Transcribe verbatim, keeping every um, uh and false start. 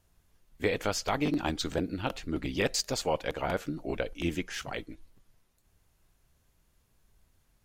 Wer etwas dagegen einzuwenden hat, möge jetzt das Wort ergreifen oder ewig schweigen.